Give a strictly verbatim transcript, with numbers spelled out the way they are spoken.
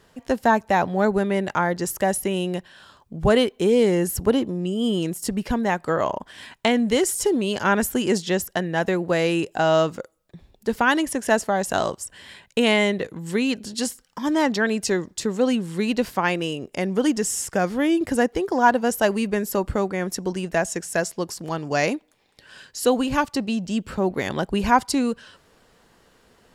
The fact that more women are discussing what it is, what it means to become that girl. And this to me, honestly, is just another way of defining success for ourselves and read just on that journey to, to really redefining and really discovering. Because I think a lot of us, like, we've been so programmed to believe that success looks one way. So we have to be deprogrammed. Like, we have to